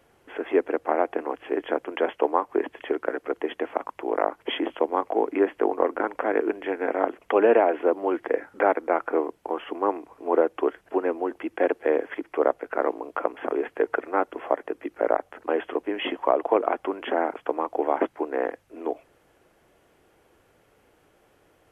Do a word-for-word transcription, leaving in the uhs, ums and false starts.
să fie preparate în oțet și atunci stomacul este cel care plătește factura și stomacul este un organ care în general tolerează multe, dar dacă consumăm murături, punem mult piper pe friptura pe care o mâncăm sau este cârnatul foarte piperat, mai stropim și cu alcool, atunci stomacul va spune nu.